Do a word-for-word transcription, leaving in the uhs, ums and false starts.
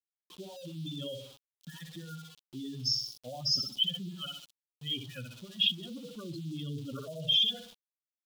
quality meal factor is awesome. Chef and Hut, they have fresh, never frozen meals that are all chef